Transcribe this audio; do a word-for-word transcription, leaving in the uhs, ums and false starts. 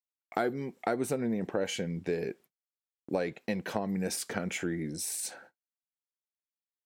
I'm I was under the impression that, like, in communist countries,